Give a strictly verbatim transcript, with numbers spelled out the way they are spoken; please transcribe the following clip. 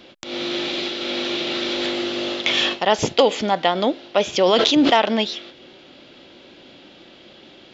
Ростов-на-Дону, поселок Янтарный.